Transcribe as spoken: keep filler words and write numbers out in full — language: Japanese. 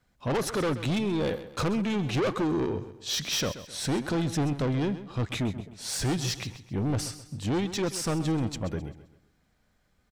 派閥から議員へ還流疑惑、指揮者政界全体へ波及。政治史記読みます。じゅういちがつさんじゅうにちまでに。